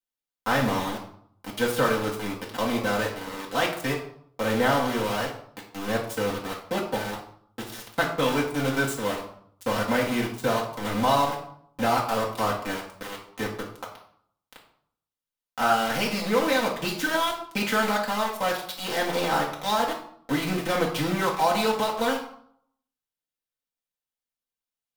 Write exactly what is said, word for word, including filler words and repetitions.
Hi Mom, I just started listening to Tell Me About It and I really liked it, but I now realize it's an episode about football, so I have to listen to this one. So I might need to tell to my mom, not our podcast, but a different time. Uh, hey, did you know we have a Patreon? Patreon.com slash T M A I pod, where you can become a junior audio butler.